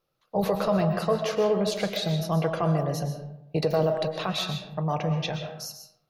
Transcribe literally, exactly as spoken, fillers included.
Overcoming cultural restrictions under communism, he developed a passion for modern jazz.